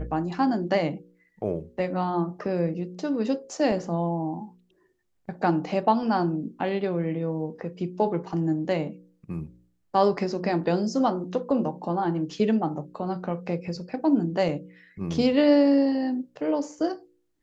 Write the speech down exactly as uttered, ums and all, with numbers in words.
많이 하는데 어, 내가 그 유튜브 쇼츠에서 약간 대박난 알리오 올리오 그 비법을 봤는데 음, 나도 계속 그냥 면수만 조금 넣거나 아니면 기름만 넣거나 그렇게 계속 해봤는데 음, 기름 플러스